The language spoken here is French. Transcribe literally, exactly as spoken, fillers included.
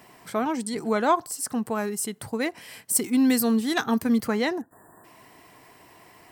Florian, je lui dis, ou alors, tu sais ce qu'on pourrait essayer de trouver, c'est une maison de ville un peu mitoyenne,